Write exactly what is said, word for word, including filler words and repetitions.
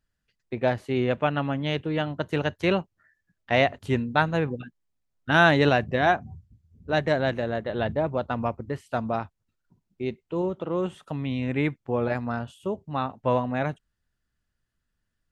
Dikasih apa namanya itu yang kecil-kecil kayak jintan tapi bukan. Nah, ya lada, lada, lada, lada, lada buat tambah pedes, tambah itu terus kemiri boleh masuk, ma- bawang merah.